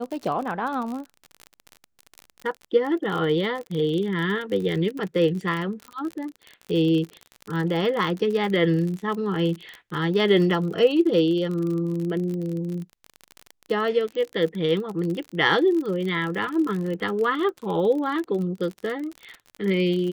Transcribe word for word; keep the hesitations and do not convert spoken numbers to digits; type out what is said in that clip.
cái chỗ nào đó hông á? Sắp chết rồi á, thì hả, bây giờ nếu mà tiền xài hông hết á, thì, ờ, để lại cho gia đình, xong rồi, ờ, gia đình đồng ý thì, ừm, mình cho vô cái từ thiện hoặc mình giúp đỡ cái người nào đó mà người ta quá khổ, quá cùng cực á, thì